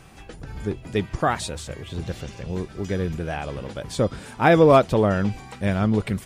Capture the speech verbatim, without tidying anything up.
the, they process it, which is a different thing. We'll, we'll get into that a little bit. So I have a lot to learn, and I'm looking